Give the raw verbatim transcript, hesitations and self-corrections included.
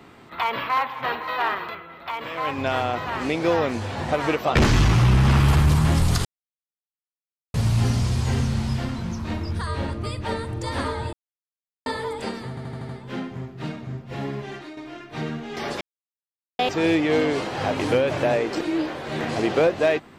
And have some fun. And, have and uh, some fun. mingle and have a bit of fun. To you, happy birthday to you, happy birthday.